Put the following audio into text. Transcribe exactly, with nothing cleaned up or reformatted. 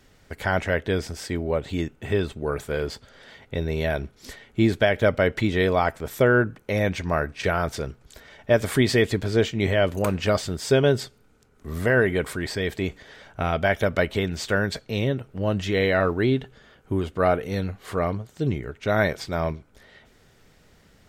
the contract is and see what he his worth is in the end. He's backed up by P J Locke the third and Jamar Johnson. At the free safety position, you have one Justin Simmons, very good free safety, uh, backed up by Caden Stearns, and one J A R Reed, who was brought in from the New York Giants. Now,